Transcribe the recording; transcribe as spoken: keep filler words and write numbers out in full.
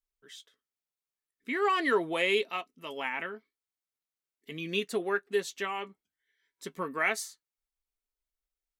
If you're on your way up the ladder and you need to work this job to progress,